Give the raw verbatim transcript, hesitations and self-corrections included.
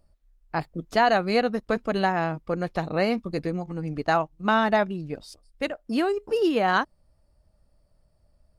a escuchar, a ver después por, la, por nuestras redes, porque tuvimos unos invitados maravillosos. Pero, y hoy día